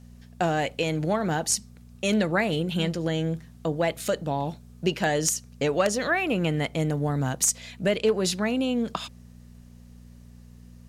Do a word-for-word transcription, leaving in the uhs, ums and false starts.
uh, in warm-ups in the rain handling a wet football because it wasn't raining in the in the warm-ups, but it was raining